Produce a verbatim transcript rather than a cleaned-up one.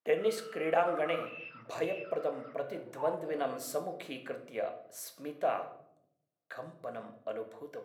Tennis क्रीडाङ्गणे भयप्रदं प्रतिद्वन्द्विनं सम्मुखीकृत्य स्मिता कम्पनम् अनुभूतवती।